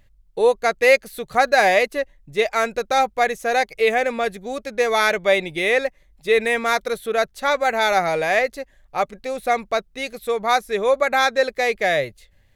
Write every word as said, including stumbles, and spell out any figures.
ओ कतेक सुखद अछि जे अन्ततः परिसरक एहन मजगूत देवार बनि गेल जे ने मात्र सुरक्षा बढ़ा रहल अछि अपितु सम्पत्तिक शोभा सेहो बढ़ा देलकैक अछि।